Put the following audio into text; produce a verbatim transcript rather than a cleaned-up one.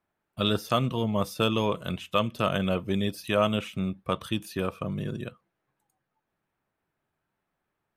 Alessandro Marcello entstammte einer venezianischen Patrizierfamilie.